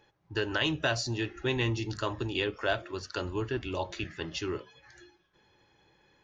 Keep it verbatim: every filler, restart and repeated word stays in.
The nine-passenger twin-engine company aircraft was converted Lockheed Ventura.